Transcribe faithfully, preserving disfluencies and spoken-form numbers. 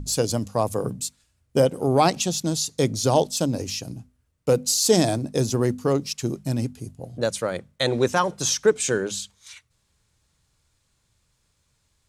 says in Proverbs, that righteousness exalts a nation, but sin is a reproach to any people. That's right. And without the Scriptures,